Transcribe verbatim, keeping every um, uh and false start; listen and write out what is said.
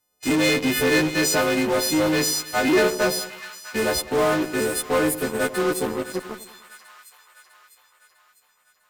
Tiene diferentes averiguaciones abiertas, de las cuales, de las cuales tendrá que resolver.